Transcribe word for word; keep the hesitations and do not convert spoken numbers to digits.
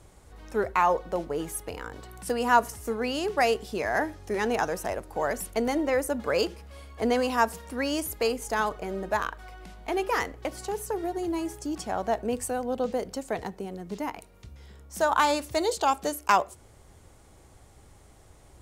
throughout the waistband. So we have three right here, three on the other side, of course, and then there's a break, and then we have three spaced out in the back. And again, it's just a really nice detail that makes it a little bit different at the end of the day. So I finished off this outfit.